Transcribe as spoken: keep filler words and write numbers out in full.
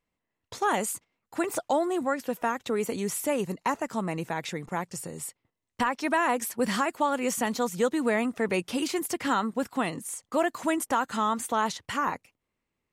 Plus, Quince only works with factories that use safe and ethical manufacturing practices. Pack your bags with high-quality essentials you'll be wearing for vacations to come with Quince. Go to quince dot com slash pack